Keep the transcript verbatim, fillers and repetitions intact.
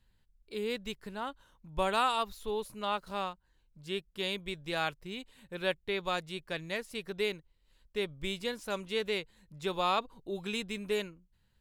एह् दिक्खना बड़ा अफसोसनाक हा जे केईं विद्यार्थी रट्टेबाजी कन्नै सिखदे न ते बिजन समझे दे जवाब उग्गली दिंदे न।